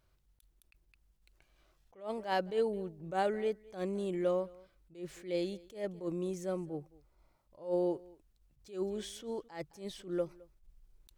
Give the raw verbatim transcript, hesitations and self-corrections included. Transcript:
Klɔ́ŋga bé wut báwlét taŋi lɔ beflɛ yikɛ bomizambo ɔ́ kyewusu a tínsú lɔ.